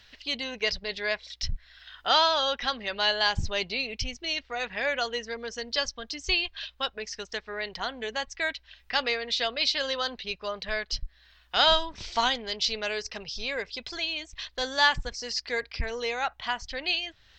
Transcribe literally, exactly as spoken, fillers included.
if you do get my drift. Oh, come here, my lass, why do you tease me? For I've heard all these rumours and just want to see what makes girls different under that skirt. Come here and show me, surely one peek won't hurt. Oh, fine then, she mutters, come here if you please. The lass lifts her skirt clear up past her knees.